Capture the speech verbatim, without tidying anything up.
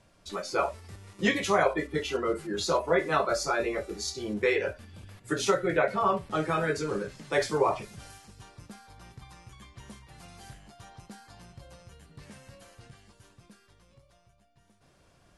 myself. You can try out Big Picture Mode for yourself right now by signing up for the Steam beta. For Destructoid dot com, I'm Conrad Zimmerman. Thanks for watching.